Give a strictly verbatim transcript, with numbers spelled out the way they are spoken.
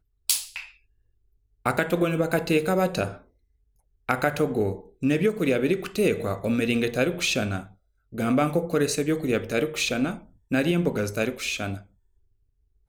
Akatogo nibakateeka bata? Akatogo n'ebyokurya biri kuteekwa omu miringo etari kushana, gamba nk'okukoresa ebyokurya bitari kushana nari emboga zitari kushana.